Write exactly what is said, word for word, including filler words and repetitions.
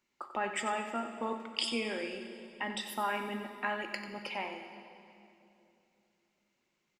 by driver Bob Currie and fireman Alec Mackay.